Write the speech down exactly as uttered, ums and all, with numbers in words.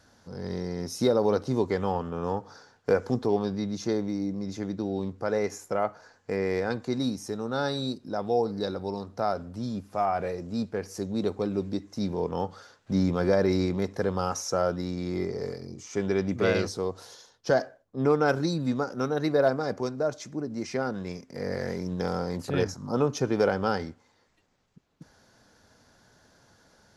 eh, sia lavorativo che non, no? Eh, appunto, come ti dicevi, mi dicevi tu in palestra, eh, anche lì, se non hai la voglia e la volontà di fare, di perseguire quell'obiettivo, no? Di magari mettere massa, di eh, scendere di Vero. peso, cioè non arrivi, ma non arriverai mai, puoi andarci pure dieci anni eh, in, in Sì. palestra, ma non ci arriverai mai.